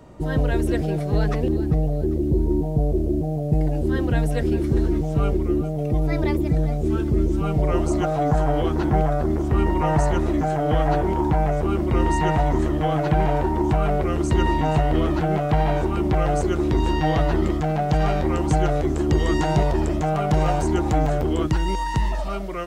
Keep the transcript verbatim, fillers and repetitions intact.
Find what I was looking for and then couldn't find what I was looking for. Find what I was looking for. Find what I was looking for. Find what I was looking for. Find what I was looking for. Find what I was looking for. Find what I was looking for. Find what I was looking for. Find what I was looking for. Find what I was looking for.